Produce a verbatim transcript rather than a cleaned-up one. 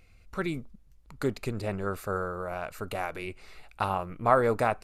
pretty good contender for uh, for Gabby. Um, Mario got